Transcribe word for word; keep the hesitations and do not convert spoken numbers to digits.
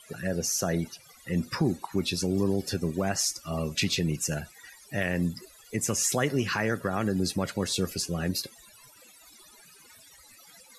I have a site in Puc, which is a little to the west of Chichen Itza. And it's a slightly higher ground and there's much more surface limestone.